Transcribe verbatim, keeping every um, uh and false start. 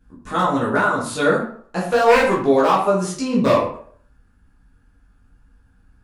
Prowling around, sir. I fell overboard off of the steamboat.